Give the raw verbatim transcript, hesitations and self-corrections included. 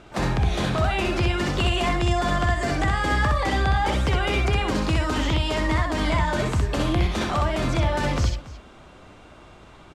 Ой, девушки, я мило вас осталась. Ой, девушки, уже я нагулялась. И, ой, девочки.